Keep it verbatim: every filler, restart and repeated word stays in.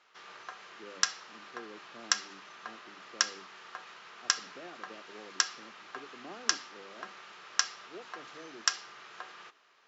Yeah, until that time we won't be so up and about about the Wallabies chances. But at the moment, Laura, what the hell is